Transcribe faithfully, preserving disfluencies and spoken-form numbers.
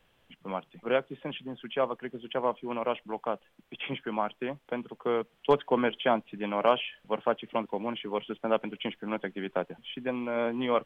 cincisprezece martie. Reacții sunt și din Suceava. Cred că Suceava va fi un oraș blocat pe cincisprezece martie, pentru că toți comercianții din oraș vor face front comun și vor suspenda pentru cincisprezece minute activitatea. Și din New York